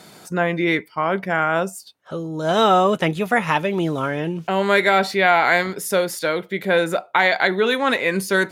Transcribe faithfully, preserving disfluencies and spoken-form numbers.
ninety-eight podcast. Hello. Thank you for having me, Lauren. Oh my gosh. Yeah, I'm so stoked because I, I really want to insert